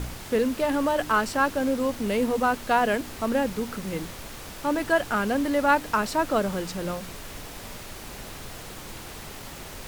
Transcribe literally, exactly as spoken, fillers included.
फिल्मकेँ हमर आशाक अनुरूप नहि होबाक कारण हमरा दुख भेल। हम एकर आनन्द लेबाक आशा कऽ रहल छलहुँ।